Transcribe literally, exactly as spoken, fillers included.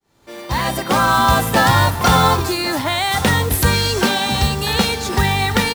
As across the